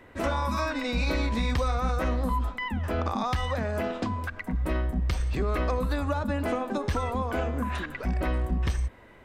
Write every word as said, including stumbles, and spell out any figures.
From the needy one. Oh well, you're only robbing from the poor.